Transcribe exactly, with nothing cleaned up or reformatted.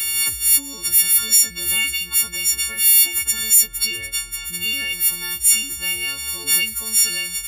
Informasi dari Konsulen